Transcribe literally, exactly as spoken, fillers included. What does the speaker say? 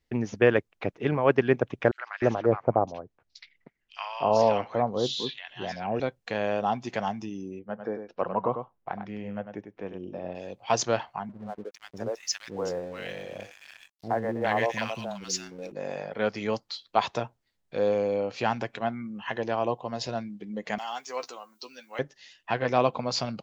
بالنسبه لك كانت ايه المواد اللي انت بتتكلم عليها في سبع مواد؟ اه سبع مواد. بص يعني عاوز لك، انا عندي كان عندي ماده برمجه، عندي ماده المحاسبه، وعندي ماده حسابات وحاجه ليها علاقه مثلا بالرياضيات بحته. آه، في عندك كمان حاجه ليها علاقه مثلا بالميكانيكا. عندي برضه من ضمن المواد حاجه ليها علاقه مثلا